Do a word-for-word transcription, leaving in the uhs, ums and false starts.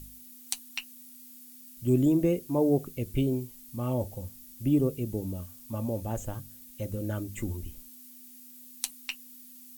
Jolimbe mawuok e piny maoko biro e boma ma Mombasa e dho nam chumbi.